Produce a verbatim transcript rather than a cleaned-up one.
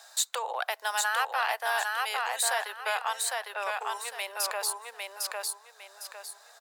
stå, at når man stå, arbejder, man arbejder med udsatte børn, udsatte børn og unge mennesker, unge mennesker, unge mennesker